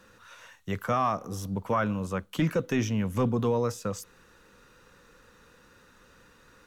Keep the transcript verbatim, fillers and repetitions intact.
яка буквально за кілька тижнів вибудувалася.